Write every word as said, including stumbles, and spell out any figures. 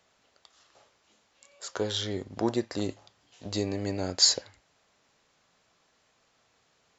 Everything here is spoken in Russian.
скажи будет ли деноминация